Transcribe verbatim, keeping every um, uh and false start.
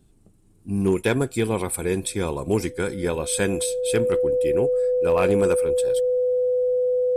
Notem aquí la referència a la música i a l'ascens sempre continu de l'ànima de Francesc.